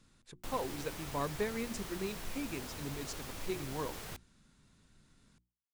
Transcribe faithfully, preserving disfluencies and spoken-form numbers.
Suppose that the barbarians had remained pagans in the midst of a pagan world.